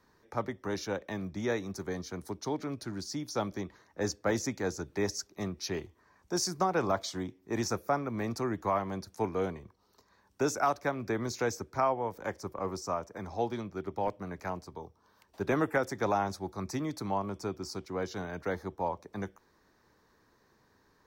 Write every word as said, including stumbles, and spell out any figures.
public pressure and D A intervention for children to receive something as basic as a desk and chair. This is not a luxury, it is a fundamental requirement for learning. This outcome demonstrates the power of active oversight and holding the department accountable. The Democratic Alliance will continue to monitor the situation at Reiger Park and